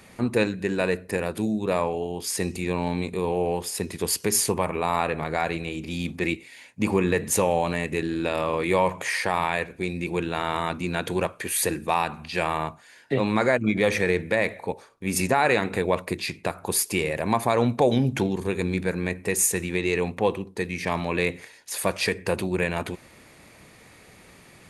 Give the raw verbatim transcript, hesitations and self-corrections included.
amante della letteratura, ho sentito, nomi- ho sentito spesso parlare, magari nei libri, di quelle zone del eh, Yorkshire, quindi quella di natura più selvaggia. Eh, Sì. Magari mi piacerebbe, ecco, visitare anche qualche città costiera, ma fare un po' un tour che mi permettesse di vedere un po' tutte, diciamo, le sfaccettature naturali